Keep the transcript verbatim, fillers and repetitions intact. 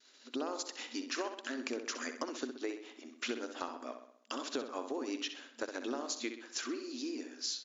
At last he dropped anchor triumphantly in Plymouth Harbour, after a voyage that had lasted three years.